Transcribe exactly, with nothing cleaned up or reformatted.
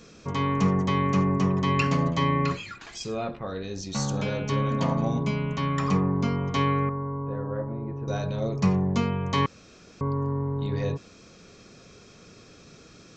So that part is you start out doing normal. There, right when you get to that note, you hit